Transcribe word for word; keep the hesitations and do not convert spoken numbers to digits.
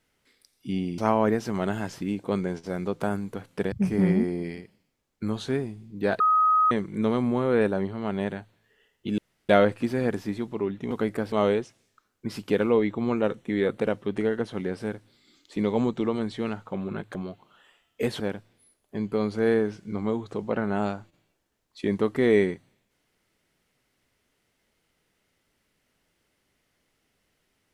Y he pasado varias semanas así, condensando tanto estrés Ujú. que, no sé, ya eh, no me mueve de la misma manera. Y la la vez que hice ejercicio por último, que hay que hacer una vez, ni siquiera lo vi como la actividad terapéutica que solía hacer, sino como tú lo mencionas, como una, como eso era. Entonces, no me gustó para nada. Siento que